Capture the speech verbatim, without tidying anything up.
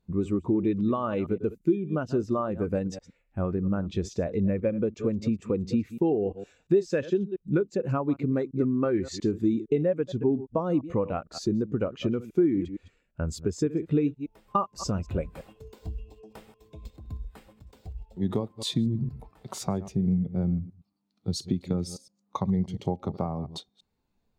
and was recorded live at the Food Matters Live event held in Manchester in November twenty twenty-four. This session looked at how we can make the most of the inevitable byproducts in the production of food, and specifically upcycling. We got two exciting um, speakers coming to talk about